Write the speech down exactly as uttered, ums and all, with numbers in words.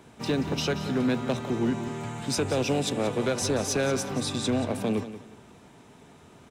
tiennent pour chaque kilomètre parcouru. Tout cet argent sera reversé à C A S Transfusion afin de